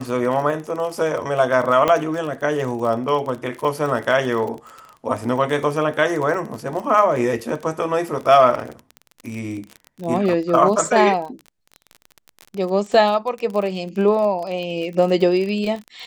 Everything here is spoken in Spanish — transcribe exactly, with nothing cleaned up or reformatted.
eso, de un momento, no sé, me la agarraba la lluvia en la calle, jugando cualquier cosa en la calle o, o haciendo cualquier cosa en la calle, y bueno, no se mojaba y de hecho después todo uno disfrutaba y, y No, yo, yo estaba bastante bien. gozaba, yo gozaba porque, por ejemplo, eh, donde yo vivía,